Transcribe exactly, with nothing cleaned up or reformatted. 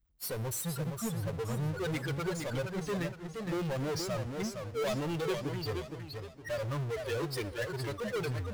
ସମସ୍ତଙ୍କ ଭଗବାନଙ୍କ ନିକଟରେ ସମର୍ପିତ ହେଲେ ମୋ ମନ ଶାନ୍ତି ଓ ଆନନ୍ଦରେ ଭରିଯାଏ, କାରଣ ମୋତେ ଆଉ ଚିନ୍ତା କରିବାକୁ ପଡ଼େ ନାହିଁ।